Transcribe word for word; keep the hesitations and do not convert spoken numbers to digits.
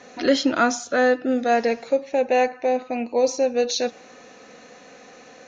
Im nördlichen Ostalpen war der Kupferbergbau von großer wirtschaftlicher